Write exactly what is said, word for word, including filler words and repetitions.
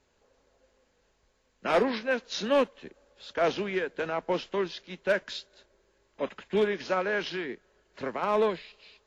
Na różne cnoty wskazuje ten apostolski tekst, od których zależy trwałość